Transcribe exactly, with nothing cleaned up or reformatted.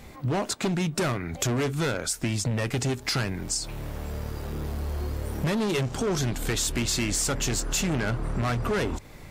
What can be done to reverse these negative trends? Many important fish species such as tuna migrate.